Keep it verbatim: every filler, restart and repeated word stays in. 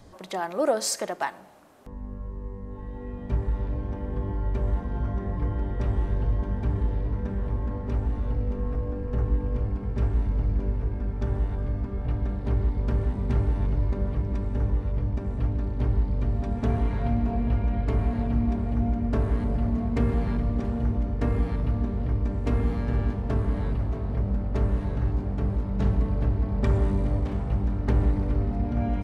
berjalan lurus ke depan.